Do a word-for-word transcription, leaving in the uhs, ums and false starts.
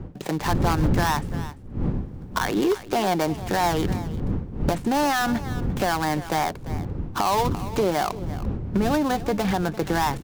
and tucked on the dress. "Are you standing straight?" "Yes, ma'am," Carol Ann said. "Hold still." Millie lifted the hem of the dress.